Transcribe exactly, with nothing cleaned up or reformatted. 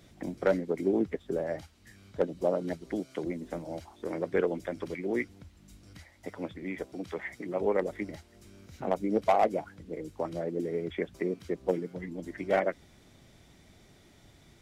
è un premio per lui che se l'è, se l'è guadagnato tutto, quindi sono, sono davvero contento per lui, e come si dice appunto il lavoro alla fine, alla fine paga, e quando hai delle certezze e poi le puoi modificare